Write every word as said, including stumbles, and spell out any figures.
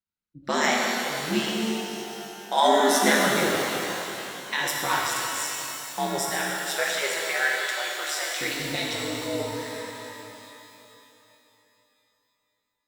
But we almost never do it as Protestants. Almost never. Especially as a parent of twenty-first century evangelical